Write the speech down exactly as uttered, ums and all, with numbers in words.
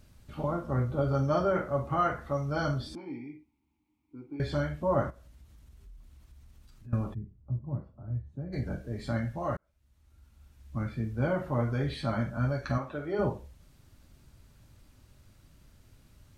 However, does another apart from them say that they shine forth? Devotee, of course, I say that they shine forth. Maharishi, therefore they shine on account of you.